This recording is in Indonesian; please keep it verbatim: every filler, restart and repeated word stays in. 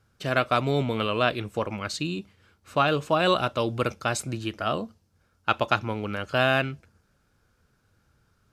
cara kamu mengelola informasi, file-file atau berkas digital, apakah menggunakan